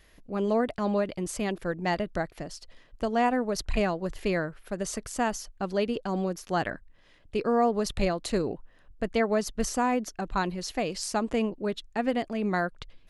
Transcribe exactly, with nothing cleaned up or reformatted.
When Lord Elmwood and Sandford met at breakfast, the latter was pale with fear for the success of Lady Elmwood's letter. The Earl was pale too, but there was besides upon his face something which evidently marked